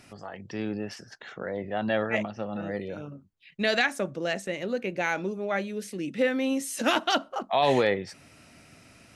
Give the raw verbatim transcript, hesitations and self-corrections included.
I was like, dude, this is crazy. I never heard myself on the radio. No, that's a blessing. And look at God moving while you asleep. Hear me? So always.